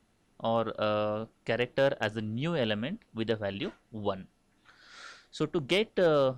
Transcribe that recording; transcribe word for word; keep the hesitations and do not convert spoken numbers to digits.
or uh, character as a new element with a value one. So to get uh,